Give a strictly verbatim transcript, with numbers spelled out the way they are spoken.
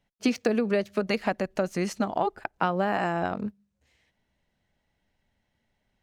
Ті, хто люблять подихати, то, звісно, ок, але